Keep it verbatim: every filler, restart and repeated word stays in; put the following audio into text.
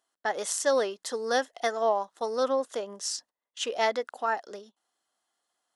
But it's silly to live at all for little things," she added quietly.